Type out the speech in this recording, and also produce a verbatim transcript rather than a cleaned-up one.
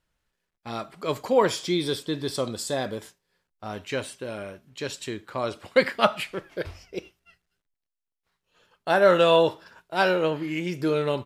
Uh, of course, Jesus did this on the Sabbath, uh, just uh, just to cause more controversy. I don't know. I don't know if he's doing it on